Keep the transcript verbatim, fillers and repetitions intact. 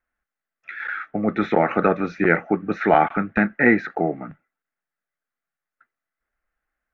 We moeten zorgen dat we zeer goed beslagen ten ijs komen.